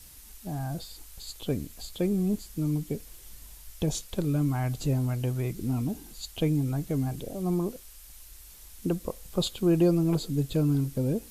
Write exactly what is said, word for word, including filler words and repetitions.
as string. String means നമുക്ക് test എല്ലാം add ചെയ്യാൻ വേണ്ടി ഉപയോഗിക്കുന്നതാണ് string എന്ന കമാൻഡ്. നമ്മൾ എൻ്റെ ഫസ്റ്റ് വീഡിയോ നിങ്ങൾ ശ്രദ്ധിച്ചാൽ നിങ്ങൾക്കത്